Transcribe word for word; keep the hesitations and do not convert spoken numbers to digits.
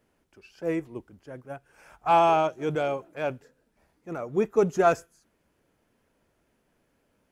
to shave. Look at Jack there. Uh, you know, and you know, we could just